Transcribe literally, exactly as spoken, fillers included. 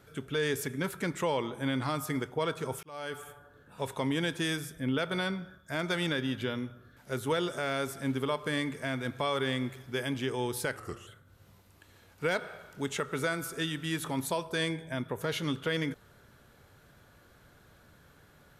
to play a significant role in enhancing the quality of life of communities in Lebanon and the MENA region, as well as in developing and empowering the N G O sector. R E P, which represents A U B's consulting and professional training